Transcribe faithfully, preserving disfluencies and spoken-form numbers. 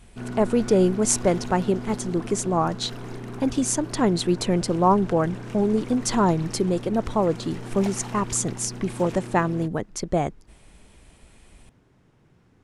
Every day was spent by him at Lucas Lodge, and he sometimes returned to Longbourn only in time to make an apology for his absence before the family went to bed.